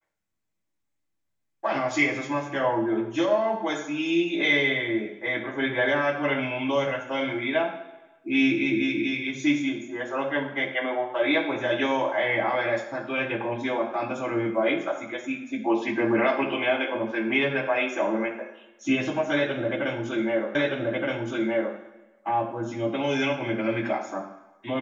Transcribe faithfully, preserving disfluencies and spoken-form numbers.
Bueno, sí, eso es más que obvio. Yo, pues sí, eh, eh, preferiría viajar por el mundo el resto de mi vida. Y, y, y, y sí, sí, sí, eso es lo que, que, que me gustaría. Pues ya yo, eh, a ver, a estas alturas ya he conocido bastante sobre mi país. Así que sí, sí, pues si tuviera la oportunidad de conocer miles de países, obviamente, si eso pasaría, tendría que tener mucho dinero. Tendría que tener mucho dinero. Ah, pues si no tengo dinero, pues me quedo en mi casa. No